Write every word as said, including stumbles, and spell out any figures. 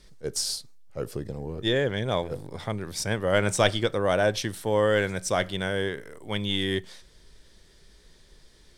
it's hopefully going to work. Yeah, man, I'll yeah. one hundred percent, bro. And it's like you got the right attitude for it, and it's like, you know, when you